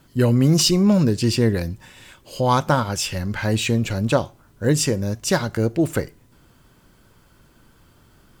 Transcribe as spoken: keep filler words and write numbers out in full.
有明星梦的这些人花大钱拍宣传照，而且呢价格不菲。